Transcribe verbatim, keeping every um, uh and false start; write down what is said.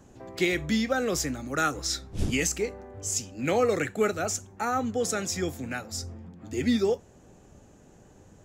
¡Que vivan los enamorados! Y es que, si no lo recuerdas, ambos han sido funados, debido